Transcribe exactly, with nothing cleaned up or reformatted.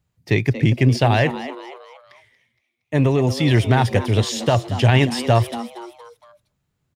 take a peek inside. And the Little Caesars mascot, there's a stuffed, giant stuffed